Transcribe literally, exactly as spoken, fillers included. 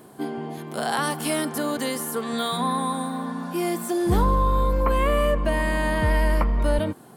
but I can't do this alone. Yeah, it's a long way back, but I'm